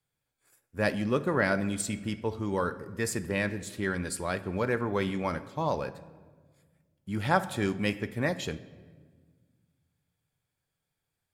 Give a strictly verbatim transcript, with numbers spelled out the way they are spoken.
that you look around and you see people who are disadvantaged here in this life, in whatever way you want to call it, you have to make the connection.